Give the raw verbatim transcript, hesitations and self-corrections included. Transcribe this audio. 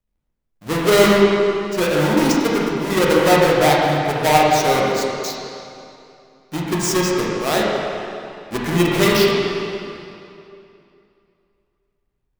We're going to at least to the degree of the level that you provide services. Be consistent, right? Your communication.